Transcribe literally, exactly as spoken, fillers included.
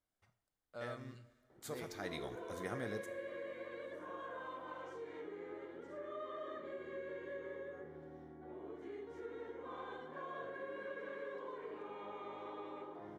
Ähm, zur nee. Verteidigung. Also wir haben ja letztens...